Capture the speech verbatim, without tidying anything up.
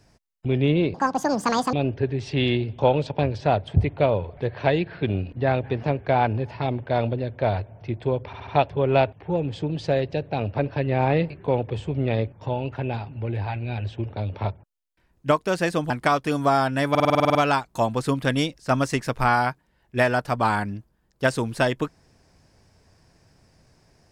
มื้อนี้กองประชุมสมัยมันเทอร์ที่สี่ของสภาแห่งชาติชุดที่เก้าได้ไขขึ้นอย่างเป็นทางการในท่ามกลางบรรยากาศที่ทั่วภาคทั่วรัฐพ่วมซุ้มใส่จัดตั้งพันขยายกองประชุมใหญ่ของคณะบริหารงานศูนย์กลางพรรคดร.ไสสมพันธ์กล่าวเติมว่าในวาระของประชุมเทื่อนี้สมาชิกสภาและรัฐบาลจะสุมใส่ปึก